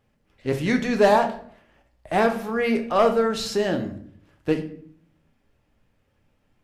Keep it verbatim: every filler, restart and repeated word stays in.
If you do that, every other sin that